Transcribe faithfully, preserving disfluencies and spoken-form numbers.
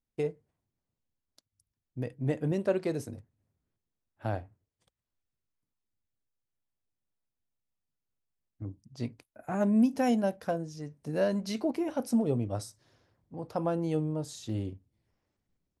系、メ、メ、メンタル系ですね。はい。うんじ、あ、みたいな感じで、な自己啓発も読みます。もうたまに読みますし、